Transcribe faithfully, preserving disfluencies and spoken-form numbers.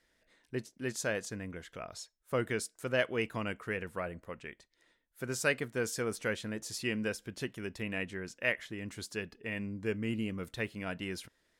Let's, let's say it's an English class, focused for that week on a creative writing project. For the sake of this illustration, let's assume this particular teenager is actually interested in the medium of taking ideas